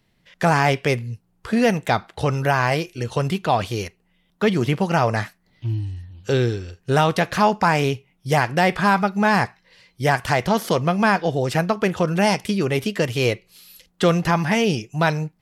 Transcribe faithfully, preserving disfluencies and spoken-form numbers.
กลายเป็นเพื่อนกับคนร้ายหรือคนที่ก่อเหตุก็อยู่ที่พวกเรานะเออเราจะเข้าไปอยากได้ภาพมากๆอยากถ่ายทอดสดมากๆโอ้โหฉันต้องเป็นคนแรกที่อยู่ในที่เกิดเหตุจนทำให้มัน